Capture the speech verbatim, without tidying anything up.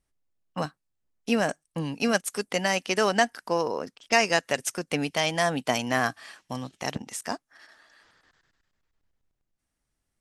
まあ、今、うん、今作ってないけど、なんかこう、機会があったら作ってみたいな、みたいなものってあるんですか？